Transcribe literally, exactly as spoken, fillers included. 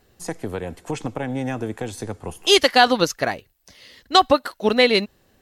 Всякакви варианти. Какво ще направим? Ние няма да ви кажа сега просто. И така до безкрай. Но пък Корнелия